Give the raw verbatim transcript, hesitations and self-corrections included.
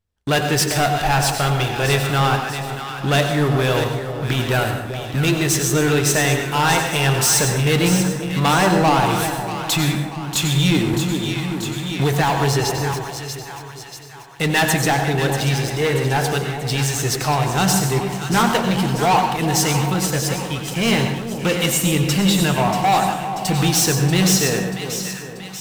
Let this cup pass from me, but if not, let your will be done. Meekness is literally saying, I am submitting my life to, to you without resistance. And that's exactly what Jesus did, and that's what Jesus is calling us to do. Not that we can walk in the same footsteps that he can, but it's the intention of our heart to be submissive